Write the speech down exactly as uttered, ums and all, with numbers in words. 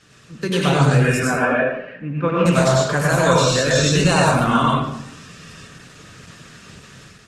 To nieważne jest nawet, ponieważ okazało się, że niedawno